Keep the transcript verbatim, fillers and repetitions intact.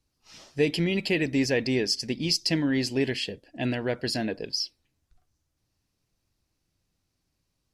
They communicated these ideas to the East Timorese leadership and their representatives.